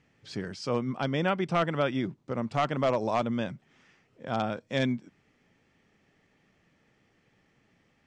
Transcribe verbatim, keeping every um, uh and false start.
here. So I may not be talking about you, but I'm talking about a lot of men. Uh, and